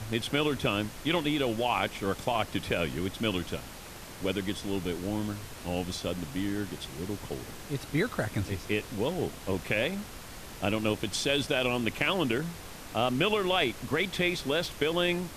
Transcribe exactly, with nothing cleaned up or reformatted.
It's Miller time. You don't need a watch or a clock to tell you it's Miller time. Weather gets a little bit warmer. All of a sudden, the beer gets a little colder. It's beer cracking season. It, it, whoa, okay. I don't know if it says that on the calendar. Uh, Miller Lite, great taste, less filling.